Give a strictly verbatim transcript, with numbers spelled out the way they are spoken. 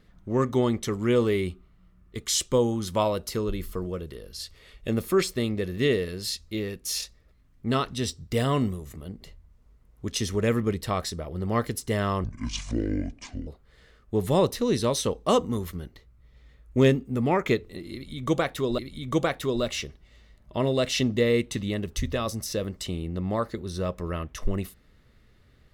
we're going to really expose volatility for what it is. And the first thing that it is, it's not just down movement, which is what everybody talks about. When the market's down, it's volatile. Well, volatility is also up movement. When the market, you go back to ele- you go back to election. On election day to the end of two thousand seventeen, the market was up around twenty.